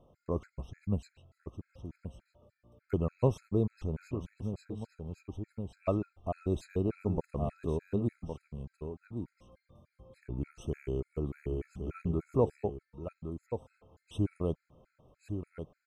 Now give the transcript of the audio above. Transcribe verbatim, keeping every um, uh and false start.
aproximaciones, aproximaciones. Tenemos emociones, emociones posibles al ser el comportamiento del comportamiento del virus. El virus se vuelve blando y flojo, blando y flojo, si recto, si recto,